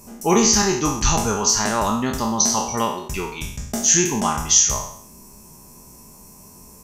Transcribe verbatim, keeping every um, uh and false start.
ओडिशा रे दुग्ध व्यवसायर अन्यतम सफल उद्योगी श्री कुमार मिश्र।